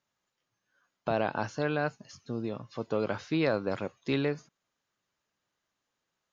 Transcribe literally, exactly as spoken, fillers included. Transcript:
Para hacerlas estudió fotografías de reptiles.